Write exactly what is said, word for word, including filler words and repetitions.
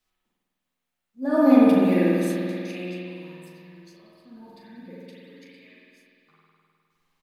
Low-end communities seem to change coins in terms of an alternative to bridge carriers.